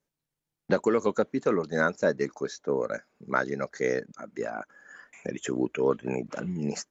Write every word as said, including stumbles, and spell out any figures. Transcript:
Da quello che ho capito l'ordinanza è del questore, immagino che abbia ricevuto ordini dal ministero.